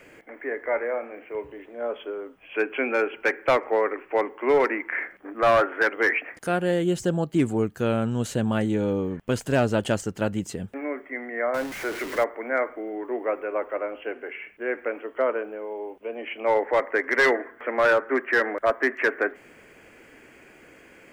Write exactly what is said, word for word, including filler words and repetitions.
În fiecare an se obișnuia să se țină spectacol folcloric la Zervești. Care este motivul că nu se mai păstrează această tradiție? În ultimii ani se suprapunea cu ruga de la Caransebeș, de pentru care ne-a venit și nouă foarte greu să mai aducem atât cetățeni